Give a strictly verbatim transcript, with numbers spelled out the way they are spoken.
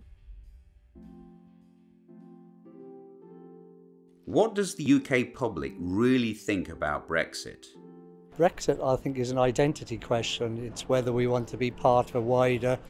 What does the U K public really think about Brexit? Brexit, I think, is an identity question. It's whether we want to be part of a wider